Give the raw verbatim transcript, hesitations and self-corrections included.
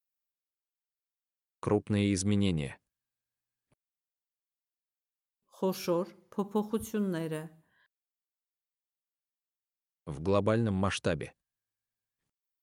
Крупные изменения. Խոշոր փոփոխությունները. В глобальном масштабе.